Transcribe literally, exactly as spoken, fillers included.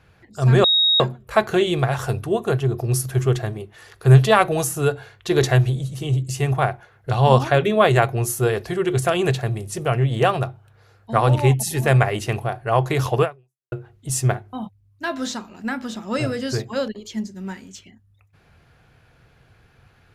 呃，没有，他可以买很多个这个公司推出的产品，可能这家公司这个产品一天一千块，然后还有另外一家公司也推出这个相应的产品，基本上就是一样的，然后你可以继续再买一千块，然后可以好多家公司一起买。哦，那不少了，那不少了，我以为嗯，对。就是所有的一天只能买一千。